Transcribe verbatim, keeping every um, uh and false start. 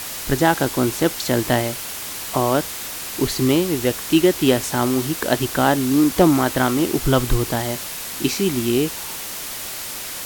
प्रजा का कॉन्सेप्ट चलता है और उसमें व्यक्तिगत या सामूहिक अधिकार न्यूनतम मात्रा में उपलब्ध होता है। इसीलिए